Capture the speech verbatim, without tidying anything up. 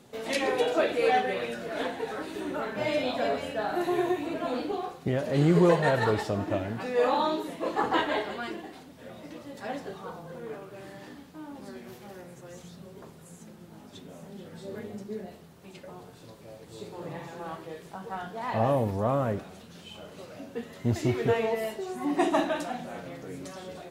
Yeah, and you will have those sometimes. Oh, right.